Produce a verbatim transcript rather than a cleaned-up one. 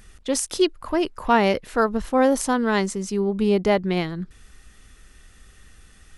Just keep quite quiet, for before the sun rises you will be a dead man."